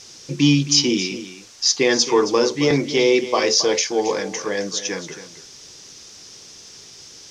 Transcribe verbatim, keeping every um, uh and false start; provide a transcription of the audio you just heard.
B T stands for lesbian, gay, bisexual, and transgender.